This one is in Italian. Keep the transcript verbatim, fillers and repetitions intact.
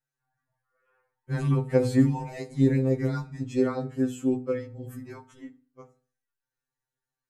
Per l'occasione Irene Grandi gira anche il suo primo videoclip.